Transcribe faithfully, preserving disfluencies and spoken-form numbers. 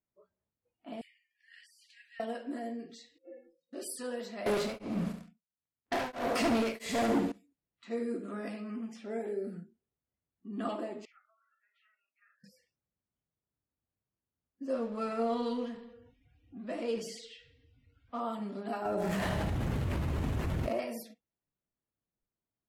and development, facilitating our connection to bring through knowledge. The world based on love as